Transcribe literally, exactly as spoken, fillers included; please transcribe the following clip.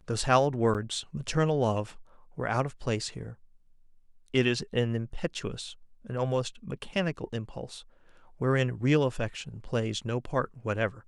Those hallowed words, maternal love, were out of place here. It is an impetuous, an almost mechanical impulse, wherein real affection plays no part whatever.